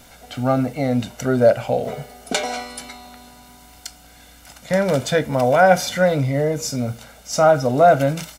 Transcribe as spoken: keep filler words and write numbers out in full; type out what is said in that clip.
to run the end through that hole. Okay, I'm going to take my last string here. It's in the size eleven.